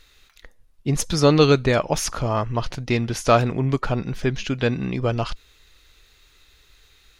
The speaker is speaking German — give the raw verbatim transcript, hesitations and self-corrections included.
Insbesondere der Oscar machte den bis dahin unbekannten Filmstudenten über Nacht